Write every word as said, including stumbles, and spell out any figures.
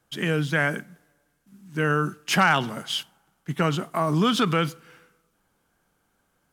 is that they're childless, because Elizabeth